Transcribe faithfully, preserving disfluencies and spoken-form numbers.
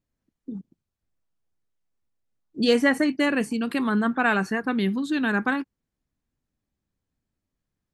Y ese aceite de resino que mandan para la seda también funcionará para el...